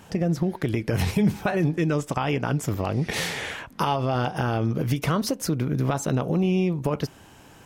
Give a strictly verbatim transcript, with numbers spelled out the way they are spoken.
ganz hochgelegt, auf jeden Fall in, in Australien anzufangen. Aber ähm, wie kam es dazu? Du, du warst an der Uni, wolltest